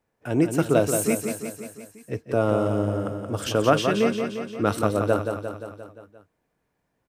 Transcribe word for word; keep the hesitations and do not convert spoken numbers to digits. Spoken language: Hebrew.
אני צריך להסיט את המחשבה שלי מהחרדה.